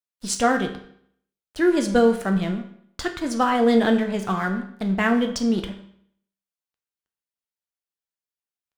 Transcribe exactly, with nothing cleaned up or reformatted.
He started, threw his bow from him, tucked his violin under his arm, and bounded to meet her.